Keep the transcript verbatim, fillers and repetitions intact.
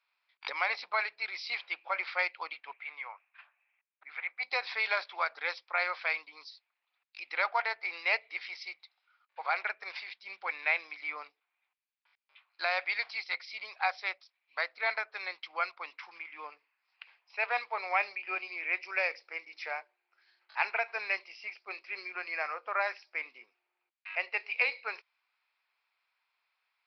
The municipality received a qualified audit opinion. With repeated failures to address prior findings, it recorded a net deficit of one hundred fifteen point nine million, liabilities exceeding assets by three hundred ninety-one point two million, seven point one million in irregular expenditure, one hundred ninety-six point three million in unauthorized spending, and thirty-eight point